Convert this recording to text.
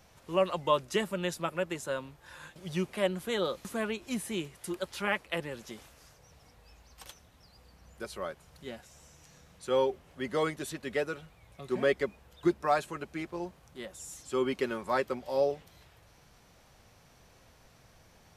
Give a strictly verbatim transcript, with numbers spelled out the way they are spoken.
learn about Japanese magnetism, you can feel very easy to attract energy. That's right. Yes. So we're going to sit together okay. to make a good price for the people. Yes. So we can invite them all.